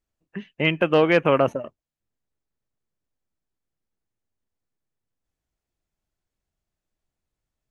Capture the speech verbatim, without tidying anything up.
Hint दोगे थोड़ा सा?